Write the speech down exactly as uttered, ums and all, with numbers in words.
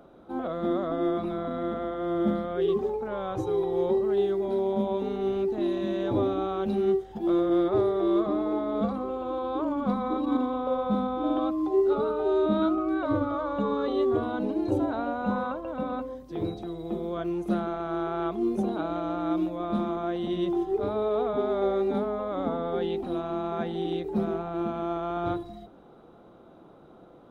พระสุริวงศ์เทวันเอ่ยหันษาจึงชวนสามสามวัยเอ่ยใครใคร